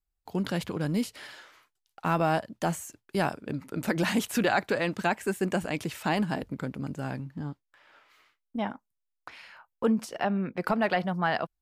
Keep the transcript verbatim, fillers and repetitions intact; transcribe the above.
Grundrechte oder nicht. Aber das, ja, im, im Vergleich zu der aktuellen Praxis sind das eigentlich Feinheiten, könnte man sagen. Ja. Ja. Und ähm, wir kommen da gleich nochmal auf